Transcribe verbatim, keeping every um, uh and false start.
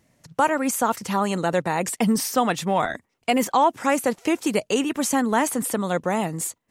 buttery soft Italian leather bags, and so much more. And is all priced at fifty to eighty percent less than similar brands.